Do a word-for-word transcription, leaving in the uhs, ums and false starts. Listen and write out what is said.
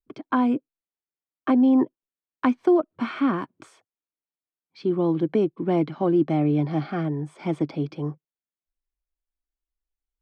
I... I mean, I thought perhaps... She rolled a big red hollyberry in her hands, hesitating.